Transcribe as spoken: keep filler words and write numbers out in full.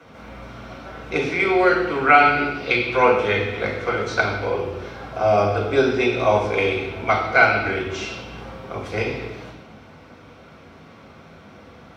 If you were to run a project, like for example, uh, the building of a Mactan Bridge, okay?